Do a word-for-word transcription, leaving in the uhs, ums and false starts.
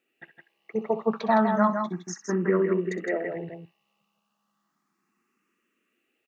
People could carry mountains from building to building.